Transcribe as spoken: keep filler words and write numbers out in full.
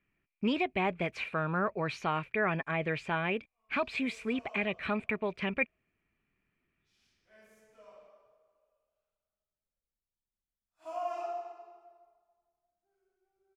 Need a bed that's firmer or softer on either side? Helps you sleep at a comfortable temperature?